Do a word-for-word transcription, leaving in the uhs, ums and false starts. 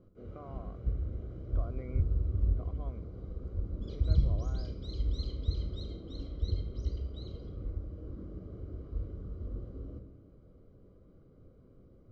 แล้วก็เกาะหนึ่งเกาะห้องที่ต้องบอกว่า